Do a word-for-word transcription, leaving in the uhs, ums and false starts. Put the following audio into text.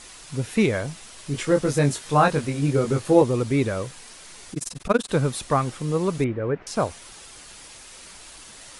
The fear, which represents flight of the ego before the libido, is supposed to have sprung from the libido itself.